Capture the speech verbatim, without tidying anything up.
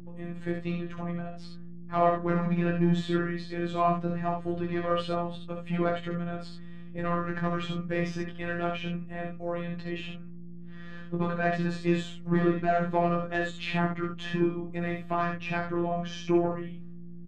in fifteen to twenty minutes. However, when we begin a new series, it is often helpful to give ourselves a few extra minutes in order to cover some basic introduction and orientation. The book of Exodus is really better thought of as chapter two in a five chapter long story.